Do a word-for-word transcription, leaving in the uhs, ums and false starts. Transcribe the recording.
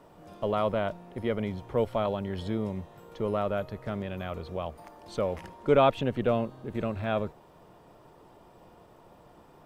allow that, if you have any profile on your zoom, to allow that to come in and out as well. So good option if you don't, if you don't have a